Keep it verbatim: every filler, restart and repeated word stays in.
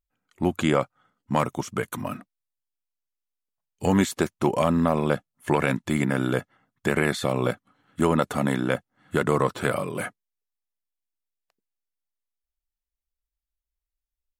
Lukija Markus Beckman. Omistettu Annalle, Florentinelle, Teresalle, Joonathanille ja Dorothealle.